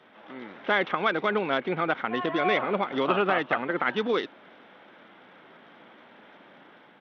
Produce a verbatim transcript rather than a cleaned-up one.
嗯，在场外的观众呢，经常在喊着一些比较内行的话，有的是在讲这个打击部位。